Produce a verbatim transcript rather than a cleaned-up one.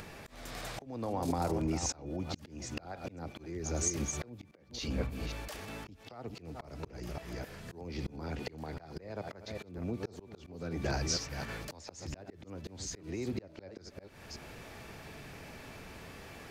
Como não amar unir saúde, bem-estar e natureza assim tão de pertinho? E claro que não para por aí. Longe do mar tem uma galera praticando muitas outras modalidades. Nossa cidade é dona de um celeiro de atletas